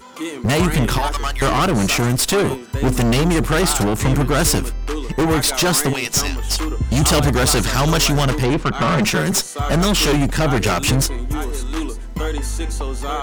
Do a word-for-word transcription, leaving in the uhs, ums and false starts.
Now you can call them on your auto insurance too, with the Name Your Price tool from Progressive. It works just the way it sounds. You tell Progressive how much you want to pay for car insurance, and they'll show you coverage options